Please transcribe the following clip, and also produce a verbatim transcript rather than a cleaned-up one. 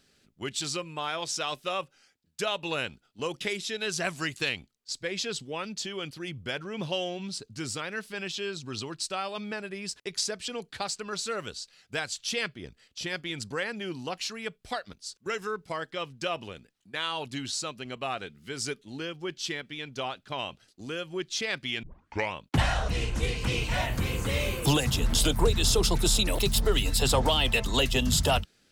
which is a mile south of Dublin. Location is everything. Spacious one, two, and three bedroom homes, designer finishes, resort-style amenities, exceptional customer service. That's Champion. Champion's brand new luxury apartments. River Park of Dublin. Now do something about it. Visit live with champion dot com. live with champion dot com. Legends, the greatest social casino experience, has arrived at legends dot com.